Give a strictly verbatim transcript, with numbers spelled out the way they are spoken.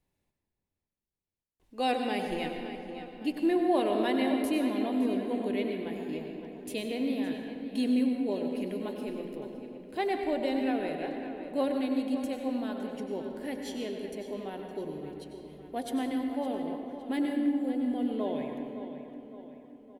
Gor Mahia. Gik miwuoro mane otimo nomiyo oluongore ni Mahia. Tiende niya, gimiwuoro kendo makelo tho. Kane pod en rawera, Gor ne nigi teko mag juok kaachiel gi teko mar koro weche. Wach mane okoro mane oduong' moloyo